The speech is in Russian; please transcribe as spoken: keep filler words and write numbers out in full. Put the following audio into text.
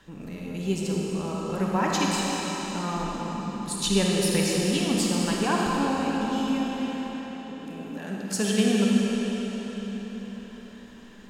Ездил рыбачить с членами своей семьи, он сел на яхту и, к сожалению,